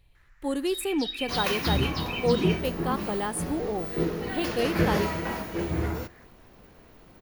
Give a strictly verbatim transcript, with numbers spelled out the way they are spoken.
पूर्वीचे मुख्य कार्यकारी ओली पेक्का कलास्वुओ हे गैर कार्य